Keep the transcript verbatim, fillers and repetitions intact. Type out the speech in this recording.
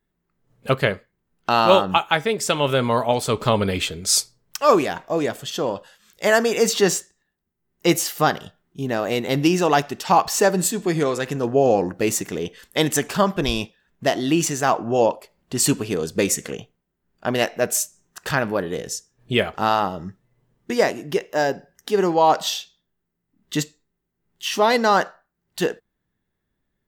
Okay. Um, well, I, I think some of them are also combinations. Oh, yeah. Oh, yeah, for sure. And I mean, it's just, it's funny, you know, and, and these are like the top seven superheroes like in the world, basically. And it's a company that leases out work to superheroes, basically. I mean, that that's kind of what it is. Yeah. Um, but yeah, get, uh, give it a watch. Just try not to